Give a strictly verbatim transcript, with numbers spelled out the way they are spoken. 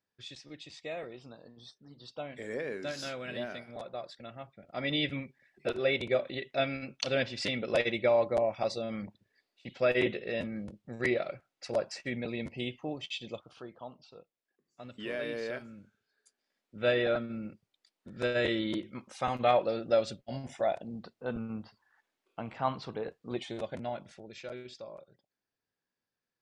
which is which is scary, isn't it? And just, you just don't it is. don't know when anything yeah. like that's going to happen. I mean, even that Lady Gaga. Um, I don't know if you've seen, but Lady Gaga has um, she played in Rio to like two million people. She did like a free concert, and the police yeah, yeah, yeah. Um, they um they found out that there was a bomb threat and and and cancelled it literally like a night before the show started.